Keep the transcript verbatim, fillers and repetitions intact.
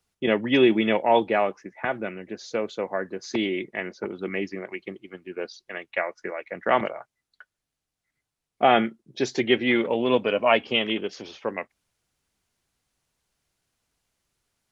you know, really, we know all galaxies have them. They're just so, so hard to see. And so it was amazing that we can even do this in a galaxy like Andromeda. Um, just to give you a little bit of eye candy, this is from a